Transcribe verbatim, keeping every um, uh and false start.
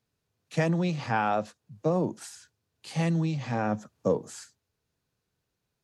Can we have both? Can we have both?